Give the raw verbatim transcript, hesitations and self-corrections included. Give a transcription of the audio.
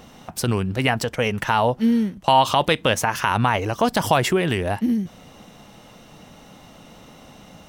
สนับสนุนพยายามจะเทรนเขาพอเขาไปเปิดสาขาใหม่แล้วก็จะคอยช่วยเหลือ